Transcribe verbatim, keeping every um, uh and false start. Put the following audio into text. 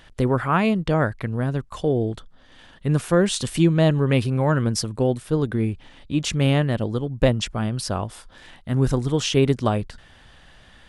They were high and dark and rather cold. In the first, a few men were making ornaments of gold filigree, each man at a little bench by himself, and with a little shaded light.